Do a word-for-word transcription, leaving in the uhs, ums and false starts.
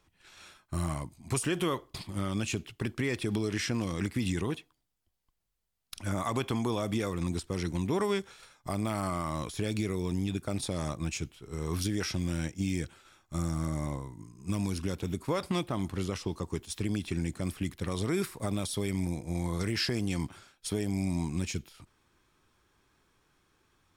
После этого, значит, предприятие было решено ликвидировать. Об этом было объявлено госпоже Гундоровой. Она среагировала не до конца, значит, взвешенно и, на мой взгляд, адекватно. Там произошел какой-то стремительный конфликт, разрыв. Она своим решением, своим, значит,